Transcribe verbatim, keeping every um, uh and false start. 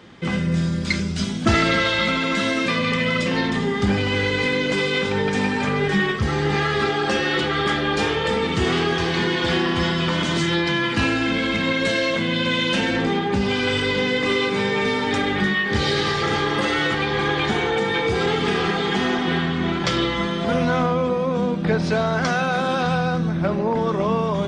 كسام حمور